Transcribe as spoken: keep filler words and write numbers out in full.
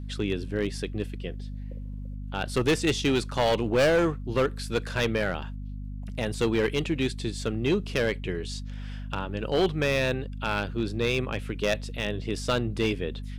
actually is very significant. Uh, so this issue is called Where Lurks the Chimera? And so we are introduced to some new characters. Um, an old man uh, whose name I forget, and his son David.